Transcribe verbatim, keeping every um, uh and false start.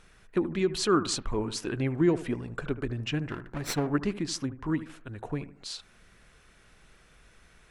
It would be absurd to suppose that any real feeling could have been engendered by so ridiculously brief an acquaintance.